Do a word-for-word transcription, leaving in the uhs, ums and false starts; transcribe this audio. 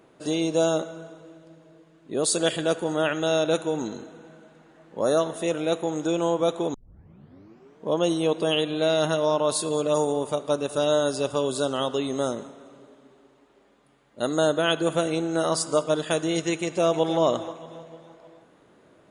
مزيدا يصلح لكم أعمالكم ويغفر لكم ذنوبكم ومن يطع الله ورسوله فقد فاز فوزا عظيما. أما بعد، فإن أصدق الحديث كتاب الله